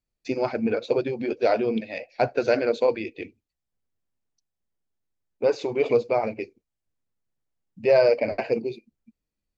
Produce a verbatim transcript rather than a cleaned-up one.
ستين واحد من العصابه دي وبيقضي عليهم نهائي، حتى زعيم العصابه بيقتله بس، وبيخلص بقى على كده. ده كان اخر جزء.